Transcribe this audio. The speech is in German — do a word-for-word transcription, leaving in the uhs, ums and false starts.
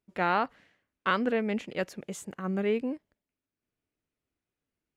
gar andere Menschen eher zum Essen anregen?